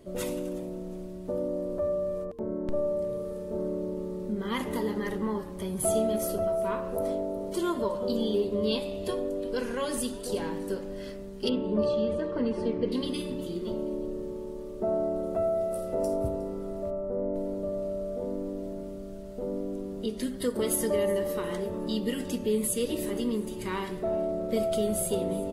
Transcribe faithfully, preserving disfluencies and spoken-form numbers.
Marta la marmotta insieme al suo papà trovò il legnetto rosicchiato ed inciso con i suoi primi dentini. E tutto questo grande affare i brutti pensieri fa dimenticare, perché insieme